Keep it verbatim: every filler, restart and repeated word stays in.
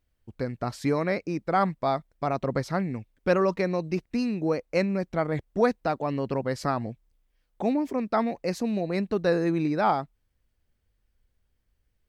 sus tentaciones y trampas para tropezarnos. Pero lo que nos distingue es nuestra respuesta cuando tropezamos. ¿Cómo afrontamos esos momentos de debilidad?